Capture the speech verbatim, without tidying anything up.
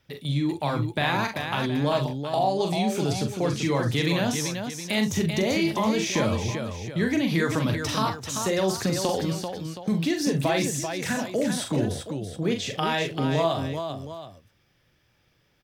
You are back. I love all of you for the support you are giving us. And today on the show, you're going to hear from a top sales consultant who gives advice kind of old school, which I love.